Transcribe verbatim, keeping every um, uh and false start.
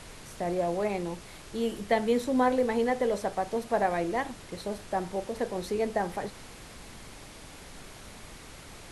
estaría bueno. Y, y también sumarle, imagínate, los zapatos para bailar, que esos tampoco se consiguen tan fácil.